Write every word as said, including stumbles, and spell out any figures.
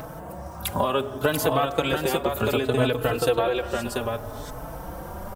और फ्रेंड से बात कर लेते हैं। तो सबसे पहले फ्रेंड से बात फ्रेंड से बात